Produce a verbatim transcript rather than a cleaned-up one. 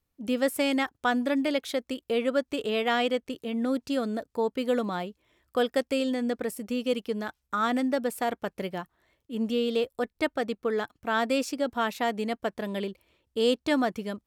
ദിവസേന പന്ത്രണ്ട് ലക്ഷത്തി എഴുപത്തിഏഴായിരത്തിഎണ്ണൂറ്റിഒന്ന് കോപ്പികളുമായി കൊൽക്കത്തയിൽ നിന്ന് പ്രസിദ്ധീകരിക്കുന്ന ആനന്ദ ബസാർ പത്രിക, ഇന്ത്യയിലെ ഒറ്റപ്പതിപ്പുള്ള പ്രാദേശിക ഭാഷാ ദിനപത്രങ്ങളിൽ ഏറ്റമധികം